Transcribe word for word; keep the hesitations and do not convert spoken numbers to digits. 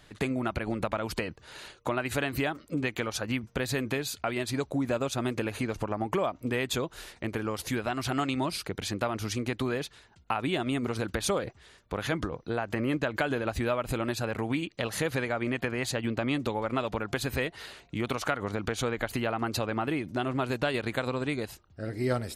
Tengo una pregunta para usted, con la diferencia de que los allí presentes habían sido cuidadosamente elegidos por la Moncloa. De hecho, entre los ciudadanos anónimos que presentaban sus inquietudes, había miembros del P S O E. Por ejemplo, la teniente alcalde de la ciudad barcelonesa de Rubí, el jefe de gabinete de ese ayuntamiento gobernado por el P S C y otros cargos del P S O E de Castilla-La Mancha o de Madrid. Danos más detalles, Ricardo Rodríguez. El guión está.